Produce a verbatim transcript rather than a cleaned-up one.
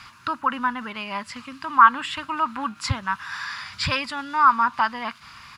এত পরিমাণে বেড়ে গেছে, কিন্তু মানুষ সেগুলো বুঝছে না। সেই জন্য আমার তাদের